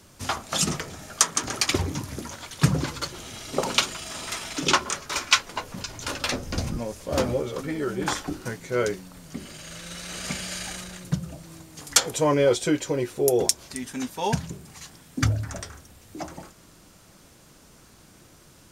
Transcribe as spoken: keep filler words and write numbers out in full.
Another phone, what is up here? It is. Okay. What time now? It's two twenty-four. two twenty-four.